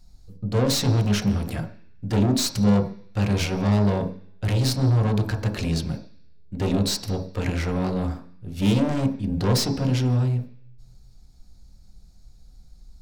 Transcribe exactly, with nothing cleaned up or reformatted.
До сьогоднішнього дня, де людство переживало різного роду катаклізми, де людство переживало війни і досі переживає,